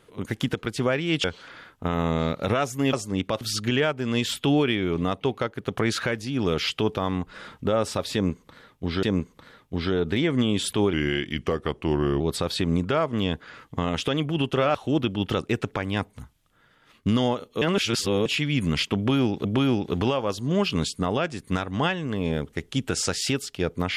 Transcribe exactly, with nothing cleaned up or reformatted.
какие-то противоречия, разные, разные взгляды на историю, на то, как это происходило, что там, да, совсем уже... уже древние истории, и та, которая вот совсем недавняя, что они будут расходы, будут раз... это понятно. Но очевидно, что был, был, была возможность наладить нормальные какие-то соседские отношения.